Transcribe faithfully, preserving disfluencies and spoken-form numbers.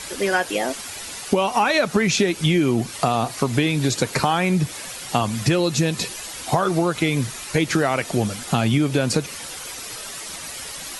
love you. Well, I appreciate you uh, for being just a kind, um, diligent, hardworking, patriotic woman. Uh, you have done such